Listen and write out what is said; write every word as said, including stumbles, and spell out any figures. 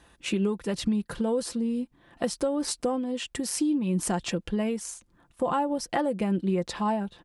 She looked at me closely, as though astonished to see me in such a place, for I was elegantly attired.